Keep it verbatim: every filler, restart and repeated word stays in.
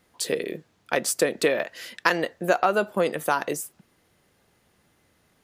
to. I just don't do it. And the other point of that is